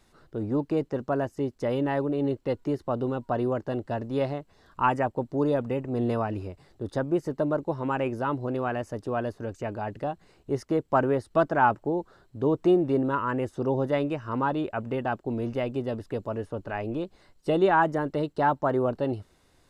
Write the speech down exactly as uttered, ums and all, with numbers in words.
तो UK triple S C चयन आयोग ने इन तैंतीस पदों में परिवर्तन कर दिया है। आज आपको पूरी अपडेट मिलने वाली है। तो छब्बीस सितंबर को हमारा एग्ज़ाम होने वाला है सचिवालय सुरक्षा गार्ड का। इसके प्रवेश पत्र आपको दो तीन दिन में आने शुरू हो जाएंगे। हमारी अपडेट आपको मिल जाएगी जब इसके प्रवेश पत्र आएंगे। चलिए आज जानते हैं क्या परिवर्तन